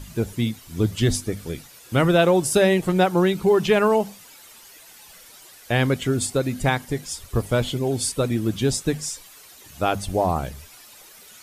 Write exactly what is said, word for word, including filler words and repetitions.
defeat logistically. Remember that old saying from that Marine Corps general? Amateurs study tactics, professionals study logistics. That's why.